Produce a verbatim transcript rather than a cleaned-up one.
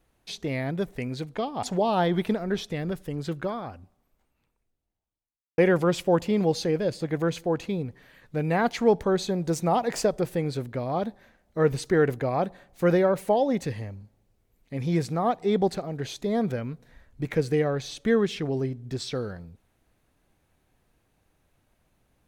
understand the things of God. That's why we can understand the things of God. Later, verse fourteen will say this. Look at verse fourteen. The natural person does not accept the things of God, or the Spirit of God, for they are folly to him, and he is not able to understand them because they are spiritually discerned.